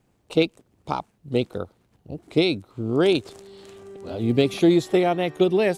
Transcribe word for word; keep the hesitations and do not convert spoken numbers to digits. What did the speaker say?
cake pop maker. Okay, great. Well, you make sure you stay on that good list.